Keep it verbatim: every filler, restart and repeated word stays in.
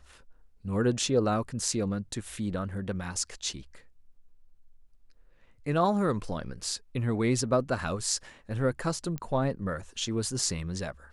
nor did she allow concealment to feed on her damask cheek. In all her employments, in her ways about the house, and her accustomed quiet mirth, she was the same as ever.